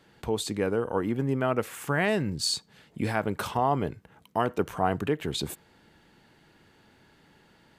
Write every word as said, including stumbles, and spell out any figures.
post together, or even the amount of friends you have in common aren't the prime predictors of